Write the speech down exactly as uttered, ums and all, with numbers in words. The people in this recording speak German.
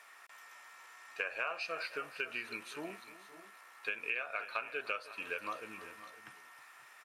Der Herrscher stimmte diesem zu, denn er erkannte das Dilemma im Mund.